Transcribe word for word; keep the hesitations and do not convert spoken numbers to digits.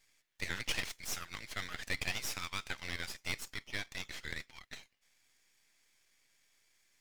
Die Handschriftensammlung vermachte Grieshaber der Universitätsbibliothek Fredeburg.